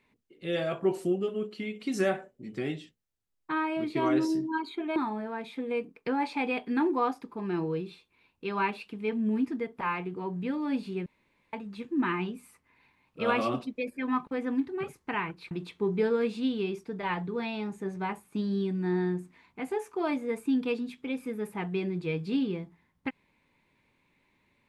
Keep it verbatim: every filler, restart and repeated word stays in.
é, aprofunda no que quiser, entende? Ah, eu No que já vai ser. não acho legal. Eu acho le... eu acharia, não gosto como é hoje. Eu acho que vê muito detalhe, igual biologia, detalhe demais. Eu acho que Aham. devia ser uma coisa muito mais prática, tipo biologia, estudar doenças, vacinas, essas coisas assim que a gente precisa saber no dia a dia.